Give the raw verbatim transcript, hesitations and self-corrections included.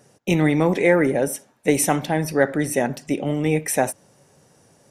In remote areas, they sometimes represent the only accessible